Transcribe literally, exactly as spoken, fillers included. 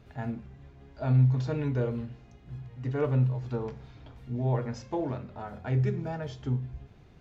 And um, concerning the um, development of the war against Poland, uh, I did manage to